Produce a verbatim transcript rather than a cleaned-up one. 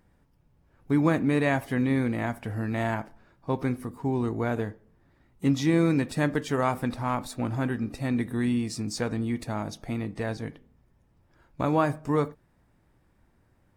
We went mid-afternoon after her nap, hoping for cooler weather. In June, the temperature often tops one hundred ten degrees in southern Utah's painted desert. My wife, Brooke,